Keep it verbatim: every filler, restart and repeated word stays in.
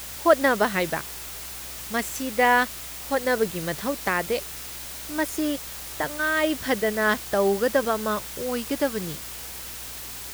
ꯍꯣꯠꯅꯕ ꯍꯥꯏꯕ? ꯃꯁꯤꯗ ꯍꯣꯠꯅꯕꯒꯤ ꯃꯊꯧ ꯇꯥꯗꯦ꯫ ꯃꯁꯤ ꯇꯉꯥꯏꯐꯗꯅ ꯇꯧꯒꯗꯕ ꯑꯃ ꯑꯣꯏꯒꯗꯕꯅꯤ꯫